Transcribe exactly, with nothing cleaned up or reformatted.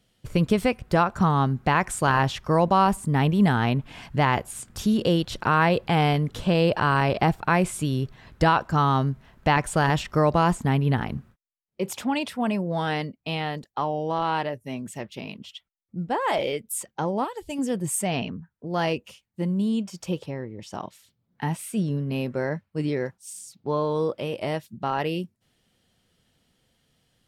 thinkific.com backslash girlboss99. That's T-H-I-N-K-I-F-I-C dot com backslash girlboss99. It's twenty twenty-one and a lot of things have changed, but a lot of things are the same, like the need to take care of yourself. I see you, neighbor, with your swole A F body.